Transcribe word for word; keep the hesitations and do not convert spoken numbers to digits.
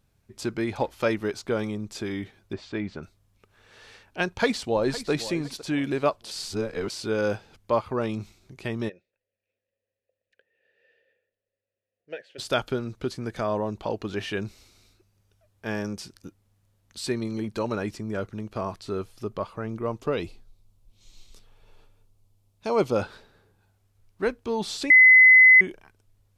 to be hot favourites going into this season. And pace-wise, pace they wise, seemed pace to live up to uh, it was uh, Bahrain came in. Max Verstappen putting the car on pole position and seemingly dominating the opening part of the Bahrain Grand Prix. However, Red Bull seemed to